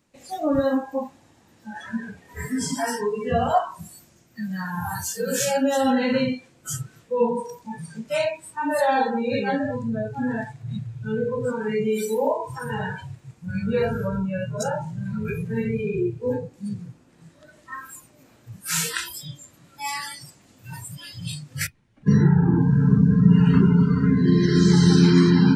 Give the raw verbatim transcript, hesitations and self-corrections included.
올려놓고 잘 보이죠? 하나, 둘, 세 명 레디 고 이렇게 카메라 우리 딴데 보지 말고 카메라 여기 보면 레디고 하나 이어서 원 이어서 레디고